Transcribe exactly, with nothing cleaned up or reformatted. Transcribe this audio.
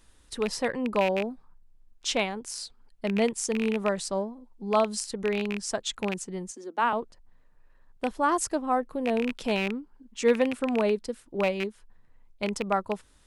to a certain goal, chance, immense and universal, loves to bring such coincidences about, the flask of Hardquanonne came, driven from wave to wave, into Barkilphedro.